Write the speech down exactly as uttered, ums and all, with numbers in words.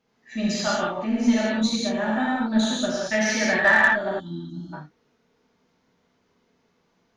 Fins fa poc temps era considerada una subespècie de gat de la planta.